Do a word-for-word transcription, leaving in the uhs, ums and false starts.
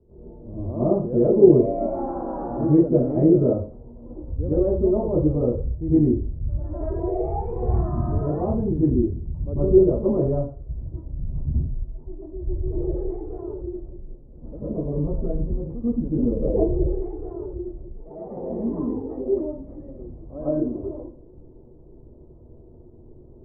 Aha, sehr gut. Du kriegst ein Einser. Wer weiß denn noch was über Tilly? Wer war denn Tilly? Mathilda, komm mal her. Warum hast du eigentlich immer die Schlüsselchen dabei? Also.